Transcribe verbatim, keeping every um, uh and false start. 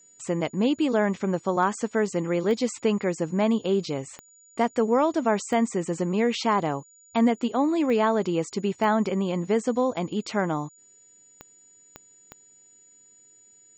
and that may be learned from the philosophers and religious thinkers of many ages, that the world of our senses is a mere shadow, and that the only reality is to be found in the invisible and eternal.